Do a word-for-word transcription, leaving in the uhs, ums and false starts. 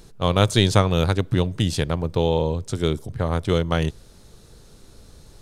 哦，那自营商呢，他就不用避险那么多，这个股票他就会卖。